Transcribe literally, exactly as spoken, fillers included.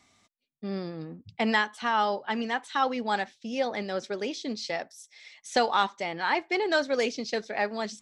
Mm. And that's how, I mean, that's how we want to feel in those relationships so often. I've been in those relationships where everyone's just